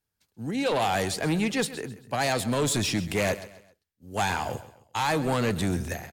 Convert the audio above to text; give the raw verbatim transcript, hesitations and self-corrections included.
realize, I mean, you just, by osmosis, you get, wow, I want to do that.